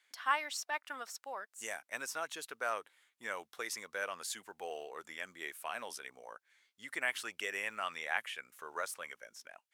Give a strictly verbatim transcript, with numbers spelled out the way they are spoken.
entire spectrum of sports. Yeah, and it's not just about, you know, placing a bet on the Super Bowl or the N B A Finals anymore. You can actually get in on the action for wrestling events now.